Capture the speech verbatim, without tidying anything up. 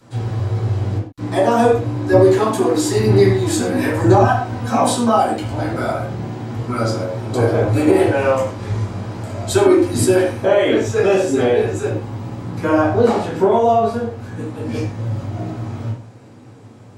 And I hope that we come to a city near you soon. If we're not, call somebody to complain about it. What is that? Okay. Yeah. So we say, hey, listen, listen, man. Listen. Can I? Listen to your parole officer?